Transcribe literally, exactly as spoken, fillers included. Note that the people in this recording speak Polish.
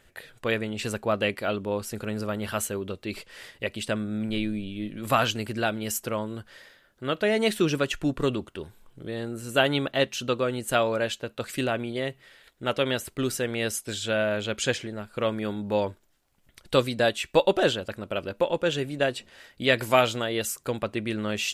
pojawienie się zakładek albo synchronizowanie haseł do tych jakichś tam mniej ważnych dla mnie stron, no to ja nie chcę używać półproduktu. Więc zanim Edge dogoni całą resztę, to chwila minie. Natomiast plusem jest, że, że przeszli na Chromium, bo to widać po operze tak naprawdę. Po operze widać, jak ważna jest kompatybilność